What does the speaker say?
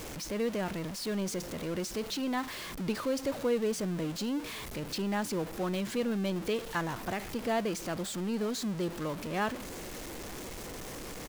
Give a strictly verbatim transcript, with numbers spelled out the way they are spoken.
El Ministerio de Relaciones Exteriores de China dijo este jueves en Beijing que China se opone firmemente a la práctica de Estados Unidos de bloquear